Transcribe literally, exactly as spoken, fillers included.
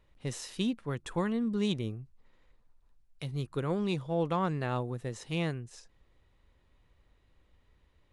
His feet were torn and bleeding, and he could only hold on now with his hands.